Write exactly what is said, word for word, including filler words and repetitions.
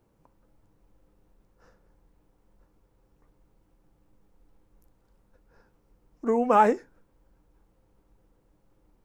รู้ไหม